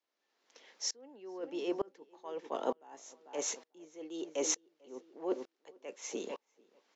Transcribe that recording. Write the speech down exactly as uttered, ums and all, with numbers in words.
Soon you will be able to call for a bus as easily as you would a taxi.